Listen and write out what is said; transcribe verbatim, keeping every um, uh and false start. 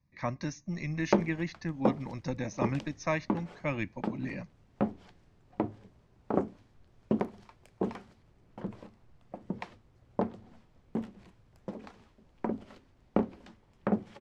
Die bekanntesten indischen Gerichte wurden unter der Sammelbezeichnung Curry populär.